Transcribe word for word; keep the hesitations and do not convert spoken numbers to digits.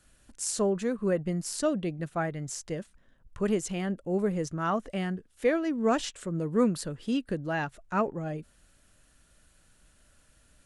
The soldier, who had been so dignified and stiff, put his hand over his mouth and fairly rushed from the room so he could laugh outright.